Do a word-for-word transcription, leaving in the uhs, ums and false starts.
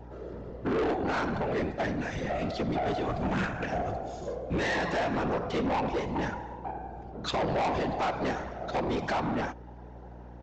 ลูกหลานคงเองไปไหนเองจะมีประโยชน์มากแล้วแม้แต่มนุษย์ที่มองเห็นเนี่ยเขามองเห็นปั๊บเนี่ยเขามีกรรมเนี่ย